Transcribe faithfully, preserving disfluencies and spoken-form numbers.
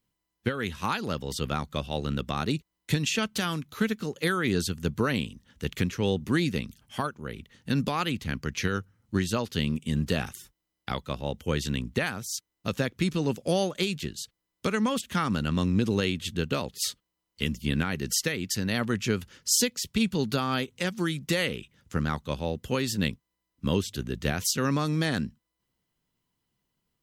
Very high levels of alcohol in the body can shut down critical areas of the brain that control breathing, heart rate, and body temperature, resulting in death. Alcohol poisoning deaths affect people of all ages, but are most common among middle-aged adults. In the United States, an average of six people die every day from alcohol poisoning. Most of the deaths are among men.